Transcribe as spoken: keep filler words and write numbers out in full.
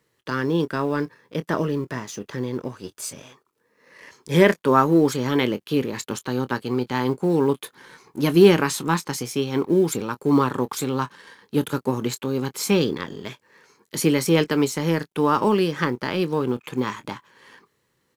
odottaa niin kauan, että olin päässyt hänen ohitseen. Herttua huusi hänelle kirjastosta jotakin, mitä en kuullut, ja vieras vastasi siihen uusilla kumarruksilla, jotka kohdistuivat seinälle, sillä sieltä missä Herttua oli, häntä ei voinut nähdä.